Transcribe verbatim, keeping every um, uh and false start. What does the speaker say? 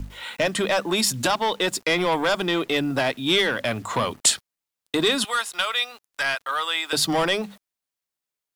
and to at least double its annual revenue in that year, end quote. It is worth noting that early this morning,